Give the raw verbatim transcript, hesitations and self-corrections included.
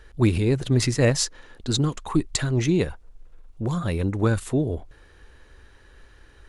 We hear that Missus S does not quit Tangier. Why and wherefore?